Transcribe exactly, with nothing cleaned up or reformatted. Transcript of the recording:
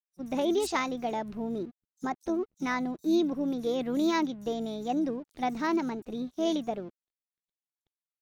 ಧೈರ್ಯಶಾಲಿಗಳ ಭೂಮಿ ಮತ್ತು ನಾನು ಈ ಭೂಮಿಗೆ ಋಣಿಯಾಗಿದ್ದೇನೆ ಎಂದು ಪ್ರಧಾನಮಂತ್ರಿ ಹೇಳಿದರು.